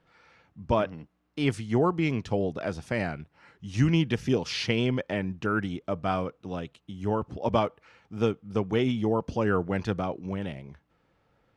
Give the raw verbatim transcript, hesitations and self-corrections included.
But mm-hmm. if you're being told as a fan, you need to feel shame and dirty about like your about the the way your player went about winning,